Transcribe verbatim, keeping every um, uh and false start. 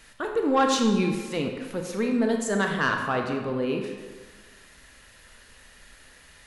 I've been watching you think for three minutes and a half, I do believe.